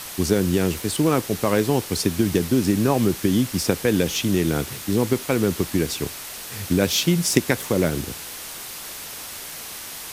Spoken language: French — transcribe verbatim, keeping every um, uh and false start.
aux Indiens. Je fais souvent la comparaison entre ces deux. Il y a deux énormes pays qui s'appellent la Chine et l'Inde. Ils ont à peu près la même population. La Chine, c'est quatre fois l'Inde.